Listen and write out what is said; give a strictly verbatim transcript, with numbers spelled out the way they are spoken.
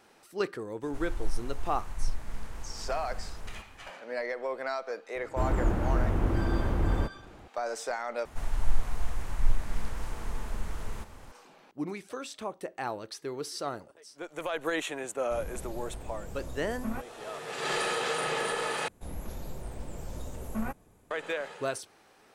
flicker over ripples in the pots. It sucks. I mean, I get woken up at eight o'clock every morning by the sound of... When we first talked to Alex, there was silence. The, the vibration is the, is the worst part. But then... Right there. Les